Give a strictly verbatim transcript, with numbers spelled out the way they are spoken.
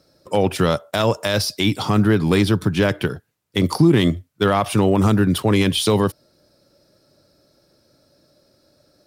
Ultra L S eight hundred laser projector, including their optional one hundred twenty inch silver